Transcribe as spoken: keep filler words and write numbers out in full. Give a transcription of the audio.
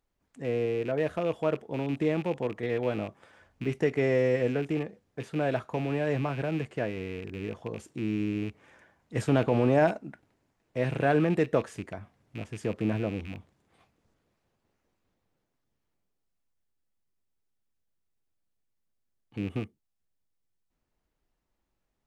Eh, lo había dejado de jugar por un tiempo porque, bueno, viste que el LoL tiene- es una de las comunidades más grandes que hay de, de videojuegos y es una comunidad, es realmente tóxica. No sé si opinas lo mismo. Ujú.